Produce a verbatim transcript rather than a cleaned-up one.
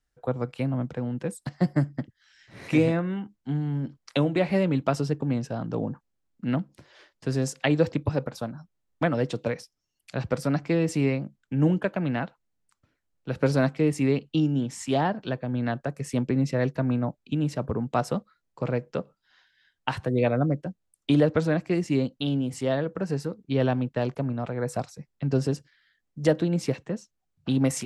recuerdo quién, no me preguntes, que mm, en un viaje de mil pasos se comienza dando uno, ¿no? Entonces hay dos tipos de personas, bueno, de hecho tres. Las personas que deciden nunca caminar, las personas que deciden iniciar la caminata, que siempre iniciar el camino inicia por un paso, correcto, hasta llegar a la meta, y las personas que deciden iniciar el proceso y a la mitad del camino regresarse. Entonces, ya tú iniciaste y me,